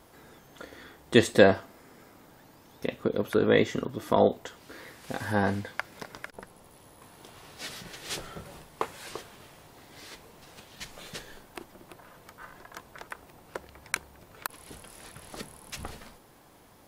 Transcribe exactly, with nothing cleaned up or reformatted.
just to get a quick observation of the fault at hand.